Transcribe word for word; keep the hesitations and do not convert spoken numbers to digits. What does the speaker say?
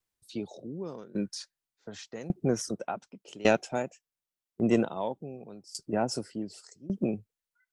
viel Ruhe und Verständnis und Abgeklärtheit in den Augen und ja, so viel Frieden.